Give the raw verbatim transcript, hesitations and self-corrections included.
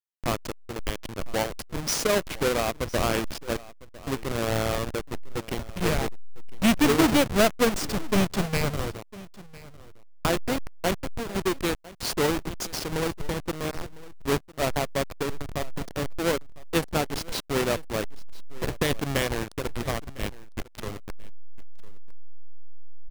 concept of animation that Wallace himself showed off of the eyes, like looking around, looking. Yeah. You think we get reference to Phantom Manor? I think I think we either get story beats similar to Phantom Manor with uh, Hot Box Space and Phantom Manor, or if not just straight up like Phantom Manor is going to be Haunted Manor.